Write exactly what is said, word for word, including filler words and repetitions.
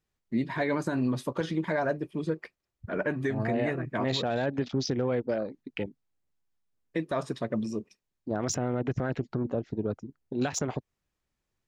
تجيب حاجه مثلا، ما تفكرش تجيب حاجه على قد فلوسك، على قد آه، امكانياتك ماشي، عموما. على قد الفلوس اللي هو يبقى بكام. انت عاوز تدفع كام بالظبط؟ يعني مثلا انا اديت معايا تلتمية الف دلوقتي، اللي احسن احط